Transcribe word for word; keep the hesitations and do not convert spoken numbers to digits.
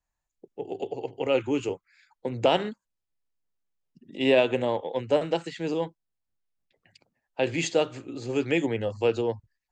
o o oder Algojo. Und dann ja, genau. Und dann dachte ich mir so halt, wie stark w so wird Megumin noch? Weil so